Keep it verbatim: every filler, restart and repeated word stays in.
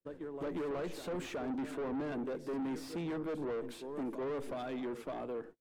Let your light so shine before men that they may see your good works and glorify your Father